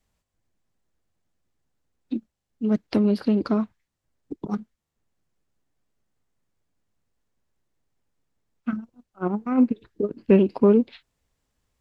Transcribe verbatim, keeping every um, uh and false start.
बदतमीज कहीं का। हाँ हाँ, बिल्कुल बिल्कुल।